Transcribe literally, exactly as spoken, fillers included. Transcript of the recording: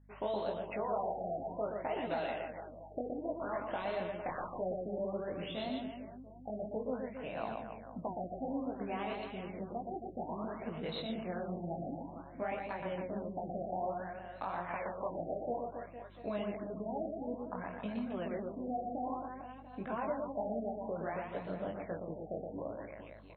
full of joy and so excited about it. So even outside of vascular deliberation on a bigger scale, by putting the gratitude in such a stronger position during the moment, right? As in or our higher corporal. When the gratitude are in literacy, God is telling us the rest of the literature of the Lord.